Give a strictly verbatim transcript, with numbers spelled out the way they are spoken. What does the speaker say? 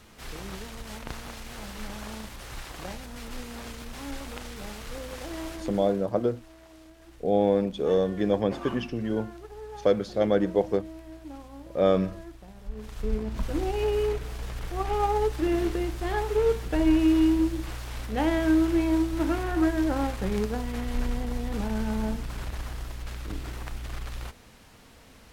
Mal in der Halle und ähm, gehe nochmal ins Fitnessstudio, zwei bis dreimal die Woche. Ähm,